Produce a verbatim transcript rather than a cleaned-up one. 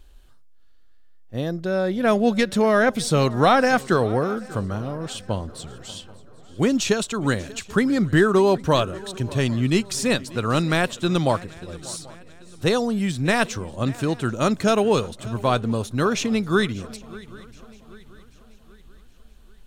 And, uh, you know, we'll get to our episode right after a word from our sponsors. Winchester Ranch premium beard oil products contain unique scents that are unmatched in the marketplace. They only use natural, unfiltered, uncut oils to provide the most nourishing ingredients.